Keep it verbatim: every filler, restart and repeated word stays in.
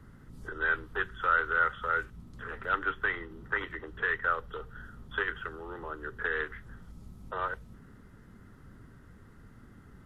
and then bit size, app size. I'm just thinking things you can take out to save some room on your page. Uh,